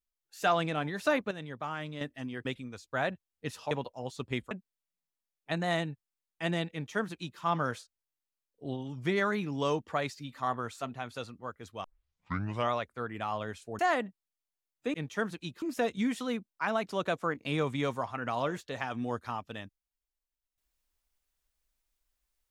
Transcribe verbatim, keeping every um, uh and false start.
selling it on your site, but then you're buying it and you're making the spread. It's able to also pay for it. And then, and then in terms of e-commerce, very low priced e-commerce sometimes doesn't work as well. Things are like thirty dollars, forty dollars. Instead, in terms of e-commerce, that usually I like to look up for an A O V over one hundred dollars to have more confidence